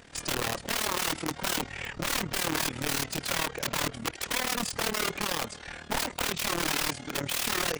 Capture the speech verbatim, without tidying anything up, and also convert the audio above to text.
Still out, all the way from Queen. We're going with me to talk about Victorian Stanley cards. Not quite sure what it is, but I'm sure